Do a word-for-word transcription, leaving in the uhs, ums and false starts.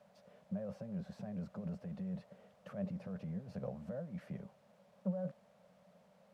male singers who sound as good as they did twenty, thirty years ago. Very few. Well,